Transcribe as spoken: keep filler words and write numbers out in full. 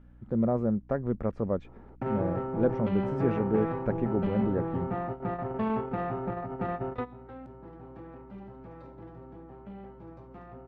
tym razem tak wypracować e, lepszą decyzję, żeby takiego błędu, jaki